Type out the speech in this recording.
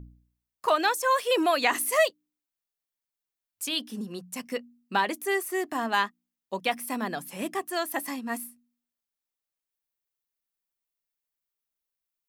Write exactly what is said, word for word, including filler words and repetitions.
この商品も安い。地域に密着マルツースーパーはお客様の生活を支えます。